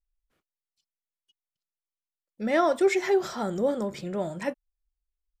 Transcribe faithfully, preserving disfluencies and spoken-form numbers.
没有，就是它有很多很多品种，它